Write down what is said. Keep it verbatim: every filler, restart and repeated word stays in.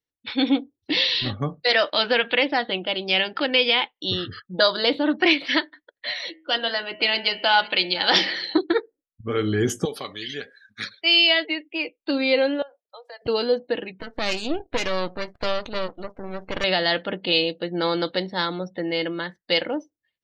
Ajá. Pero, oh sorpresa, se encariñaron con ella y doble sorpresa, cuando la metieron ya estaba preñada. Órale, es tu familia. Sí, así es que tuvieron los, o sea, tuvo los perritos ahí, pero pues todos los, los tuvimos que regalar porque pues no, no pensábamos tener más perros.